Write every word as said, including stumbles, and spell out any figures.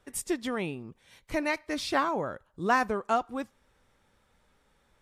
It's to dream. Connect the shower. Lather up with